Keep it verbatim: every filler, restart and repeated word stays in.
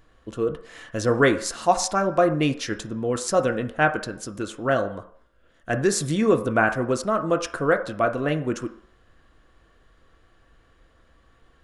as a race hostile by nature to the more southern inhabitants of this realm, and this view of the matter was not much corrected by the language which